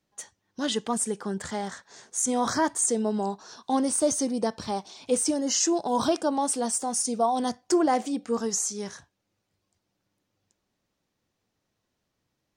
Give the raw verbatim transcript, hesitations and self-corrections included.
Moi, je pense le contraire. Si on rate ce moment, on essaie celui d'après. Et si on échoue, on recommence l'instant suivant. On a toute la vie pour réussir.